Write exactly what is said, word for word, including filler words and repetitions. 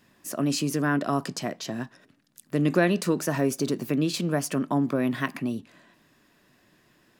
on issues around architecture. The Negroni Talks are hosted at the Venetian restaurant Ombra in Hackney.